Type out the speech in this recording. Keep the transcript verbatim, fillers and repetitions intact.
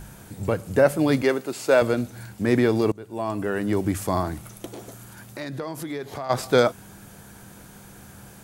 But definitely give it to seven, maybe a little bit longer, and you'll be fine. And don't forget pasta.